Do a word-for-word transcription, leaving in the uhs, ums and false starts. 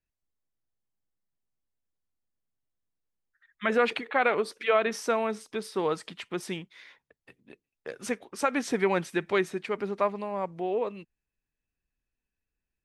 Mas eu acho que, cara, os piores são essas pessoas que, tipo assim. Você, sabe, você viu antes e depois? Você, tipo, a pessoa tava numa boa.